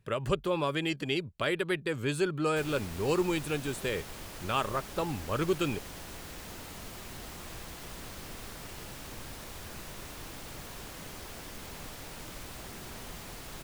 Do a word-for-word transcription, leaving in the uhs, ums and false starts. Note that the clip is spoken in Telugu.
ప్రభుత్వం అవినీతిని బయటపెట్టే విజిల్ బ్లోయర్ల నోరు మూయించడం చూస్తే నా రక్తం మరుగుతుంది.